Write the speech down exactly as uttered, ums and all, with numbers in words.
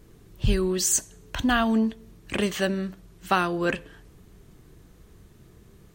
Hughes, pnawn, rhythm, fawr,